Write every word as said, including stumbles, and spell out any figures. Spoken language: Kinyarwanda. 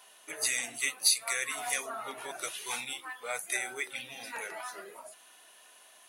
Nyarugenge Kigali Nyabugogo Gakoni batewe inkunga